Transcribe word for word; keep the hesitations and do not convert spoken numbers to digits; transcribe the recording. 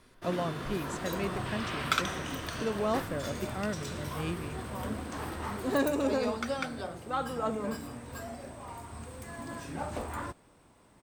A long peace had made the country indifferent to the welfare of the army and navy. 나도 나도